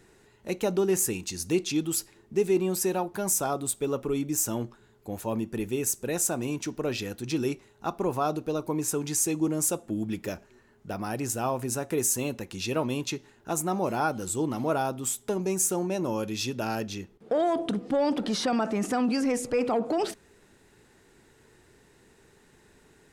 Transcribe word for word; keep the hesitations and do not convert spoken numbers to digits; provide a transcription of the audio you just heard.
é que adolescentes detidos deveriam ser alcançados pela proibição, conforme prevê expressamente o projeto de lei aprovado pela Comissão de Segurança Pública. Damares Alves acrescenta que, geralmente, as namoradas ou namorados também são menores de idade. Outro ponto que chama a atenção diz respeito ao